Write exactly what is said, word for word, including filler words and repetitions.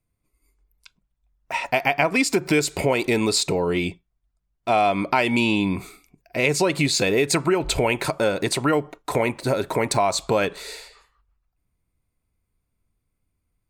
at least at this point in the story, um, I mean, it's like you said, it's a real coin, uh, it's a real coin uh, coin toss, but